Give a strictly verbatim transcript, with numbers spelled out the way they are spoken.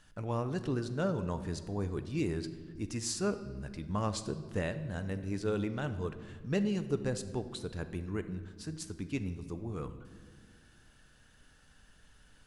and while little is known of his boyhood years, it is certain that he mastered then and in his early manhood many of the best books that had been written since the beginning of the world.